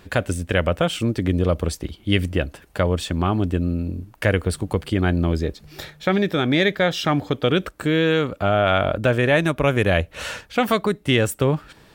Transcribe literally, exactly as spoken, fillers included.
Cată-ți de treaba ta și nu te gândi la prostii. Evident, ca orice mamă din care a crescut copii în anii nouăzeci. Și am venit în America și am hotărât că uh, da vereai, ne-o provereai. Și am făcut testul